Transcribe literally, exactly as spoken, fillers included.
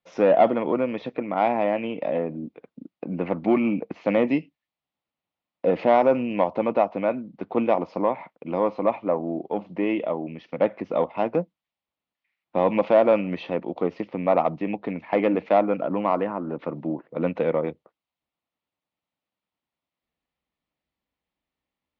بس قبل ما اقول المشاكل معاها يعني آه، ليفربول السنه دي آه، فعلا معتمد اعتماد كلي على صلاح، اللي هو صلاح لو اوف داي او مش مركز او حاجه، فهم فعلا مش هيبقوا كويسين في الملعب. دي ممكن الحاجه اللي فعلا الوم عليها على ليفربول، ولا انت ايه رايك؟